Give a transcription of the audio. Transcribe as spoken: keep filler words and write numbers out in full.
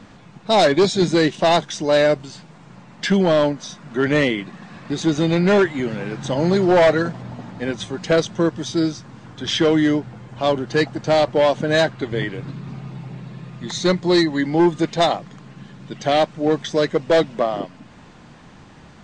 Hi, this is a Fox Labs two ounce grenade. This is an inert unit. It's only water, and it's for test purposes to show you how to take the top off and activate it. You simply remove the top. The top works like a bug bomb.